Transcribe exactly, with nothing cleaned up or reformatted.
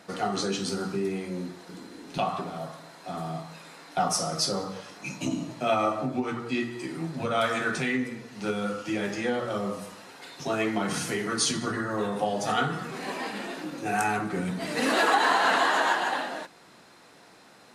the conversations that are being talked about uh, outside. So uh, would, it, would I entertain the, the idea of playing my favorite superhero of all time? Nah, I'm good.